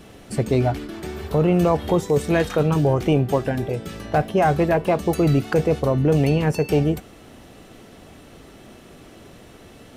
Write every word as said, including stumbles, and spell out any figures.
सकेगा। और in dog को सोशलाइज करना बहुत ही इम्पोर्टेंट है ताकि आगे जाके आपको कोई दिक्कत या प्रॉब्लम नहीं आ सकेगी।